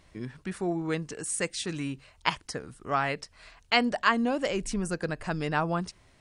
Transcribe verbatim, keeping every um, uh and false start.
before we went sexually active, right? And I know the A-teamers are going to come in. I want